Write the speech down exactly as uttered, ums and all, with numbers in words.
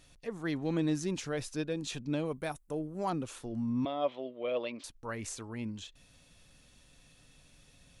Every woman is interested and should know about the wonderful Marvel Whirling Spray Syringe.